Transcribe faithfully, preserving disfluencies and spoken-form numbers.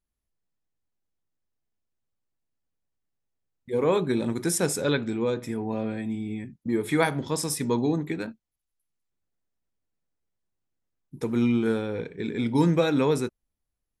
يا راجل انا كنت لسه هسألك دلوقتي، هو يعني بيبقى في واحد مخصص يبقى جون كده؟ طب ال- ال- الجون بقى اللي هو ذات